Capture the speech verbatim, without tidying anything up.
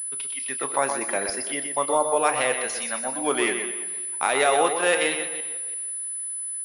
o que ele tentou fazer, cara. Esse aqui ele mandou uma bola reta, assim, na mão do goleiro. Aí a outra, ele